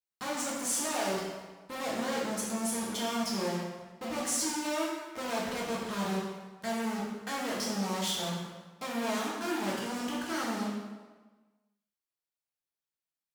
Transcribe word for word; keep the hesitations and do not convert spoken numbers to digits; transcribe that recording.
How's it the slide? We're at Merton's in Saint John's Wood. The big studio? They have pickled party. I mean, I went to Marshall. And now I'm working under Connie.